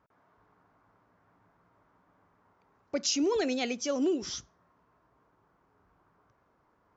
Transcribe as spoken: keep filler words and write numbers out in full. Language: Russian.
Почему на меня летел муж?